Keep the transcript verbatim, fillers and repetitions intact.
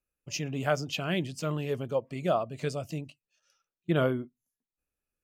opportunity hasn't changed. It's only ever got bigger because I think, you know,